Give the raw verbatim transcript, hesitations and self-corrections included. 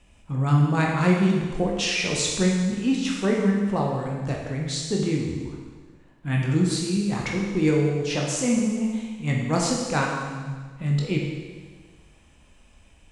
Around my ivied porch shall spring each fragrant flower that drinks the dew, and Lucy at her wheel shall sing in russet gown and apron.